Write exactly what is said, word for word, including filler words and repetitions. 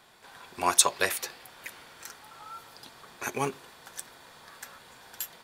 my top left, that one,